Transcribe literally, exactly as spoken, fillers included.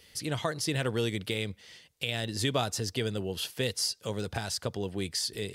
You know, Hartenstein had a really good game, and Zubats has given the Wolves fits over the past couple of weeks